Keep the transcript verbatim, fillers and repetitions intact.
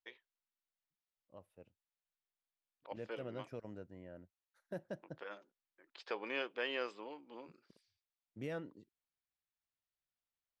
E, Aferin. Lep Aferin demeden lan. Çorum dedin yani. Ben, kitabını ya- ben yazdım oğlum bunun. Bir an